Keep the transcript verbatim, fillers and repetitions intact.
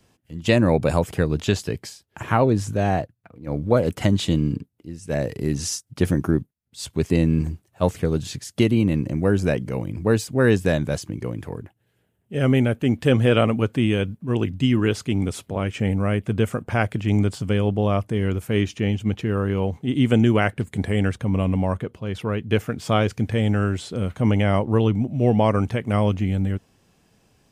in general, but healthcare logistics. How is that, you know, what attention is that is different groups within healthcare logistics getting, and, and where's that going? Where's where is that investment going toward? Yeah, I mean, I think Tim hit on it with the uh, really de-risking the supply chain, right? The different packaging that's available out there, the phase change material, even new active containers coming on the marketplace, right? Different size containers uh, coming out, really more modern technology in there.